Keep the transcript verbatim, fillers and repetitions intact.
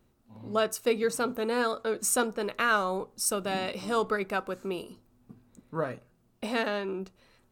let's figure something out, something out so that he'll break up with me. Right. And